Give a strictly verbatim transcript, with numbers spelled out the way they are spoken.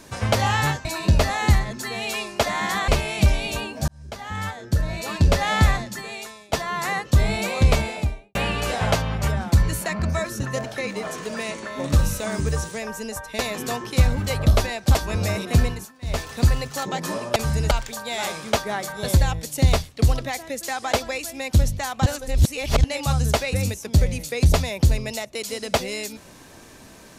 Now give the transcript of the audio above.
Dedicated to the man concerned with his rims and his tans. Don't care who they your fan, pop women, him and his man. Come in the club like hooligans in his poppy yang. You got yang. Let's not pretend. The one that pack pissed out by the waist man, crissed out by the lips. See it in their mother's basement. The pretty face man claiming that they did a bid.